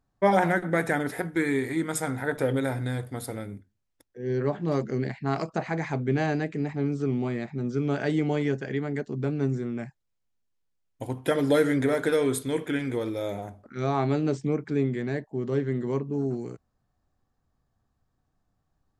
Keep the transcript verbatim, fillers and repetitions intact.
بقى هناك بقى يعني بتحب ايه مثلا حاجة تعملها هناك مثلا؟ إيه، رحنا احنا اكتر حاجه حبيناها هناك ان احنا ننزل الميه. احنا نزلنا اي ميه تقريبا جت قدامنا نزلناها. كنت تعمل دايفنج بقى كده وسنوركلينج ولا؟ اه، عملنا سنوركلينج هناك ودايفنج برضو.